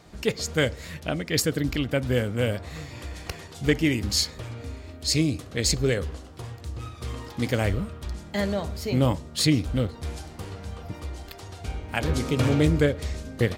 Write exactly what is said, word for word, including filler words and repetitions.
aquesta, amb aquesta tranquil·litat de, de, d'aquí dins. Sí, bé, si podeu. Mica d'aigua? Uh, no, sí. No, sí, no. Ara, en aquell moment de... Espera.